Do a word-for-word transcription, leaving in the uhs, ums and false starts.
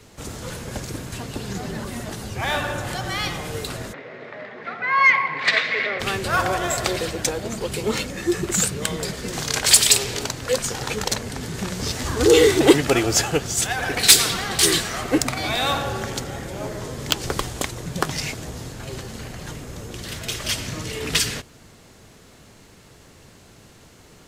The dog is looking like this. It's everybody was